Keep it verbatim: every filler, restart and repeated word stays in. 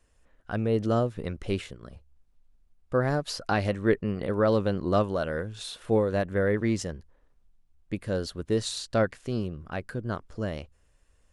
I made love impatiently. Perhaps I had written irrelevant love letters for that very reason, because with this stark theme I could not play.